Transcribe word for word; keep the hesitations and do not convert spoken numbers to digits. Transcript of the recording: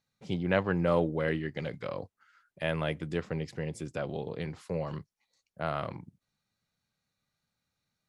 you never know where you're going to go, and like the different experiences that will inform um,